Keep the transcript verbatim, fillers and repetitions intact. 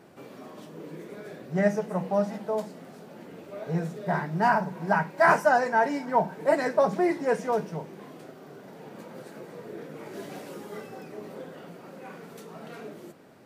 Y ese propósito es ganar la Casa de Nariño en el dos mil dieciocho.